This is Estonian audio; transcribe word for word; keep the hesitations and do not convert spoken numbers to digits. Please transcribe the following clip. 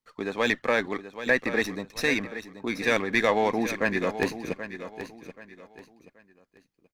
kuidas valib praegu Läti presidenti Seim, kuigi seal võib iga voor uusi kandidaate esitada.